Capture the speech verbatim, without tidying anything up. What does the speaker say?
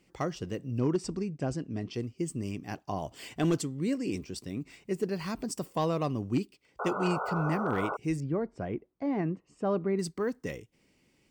parsha that noticeably doesn't mention his name at all. And what's really interesting is that it happens to fall out on the week that we commemorate his yortzeit and celebrate his birthday.